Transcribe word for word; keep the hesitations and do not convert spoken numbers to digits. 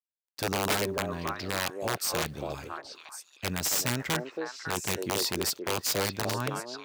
to the light when I draw outside the light. In the center, like you see this outside the light,